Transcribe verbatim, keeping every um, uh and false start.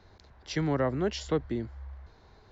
чему равно число пи